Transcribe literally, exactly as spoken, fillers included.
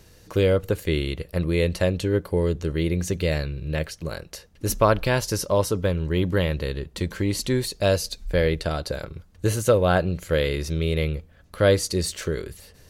clear up the feed, and we intend to record the readings again next Lent. This podcast has also been rebranded to Christus est veritatem. This is a Latin phrase meaning Christ is truth.